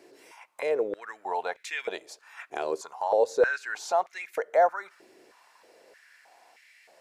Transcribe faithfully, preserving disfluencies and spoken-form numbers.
and water world activities. Allison Hall says there's something for every